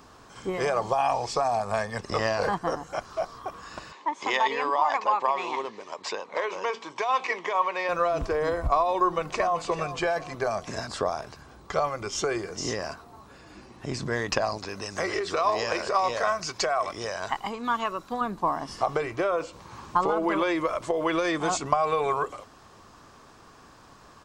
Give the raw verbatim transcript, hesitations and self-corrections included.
Yeah. He had a vinyl sign hanging up yeah. there. Yeah, you're right. They probably in. would have been upset. There's that. Mister Duncan coming in right there. Alderman, Councilman Jackie Duncan. That's right. Coming to see us. Yeah. He's very talented individual. He's all, yeah, he's all yeah. kinds of talent. Yeah. He might have a poem for us. I bet he does. I before we the, leave, before we leave, this uh, is my little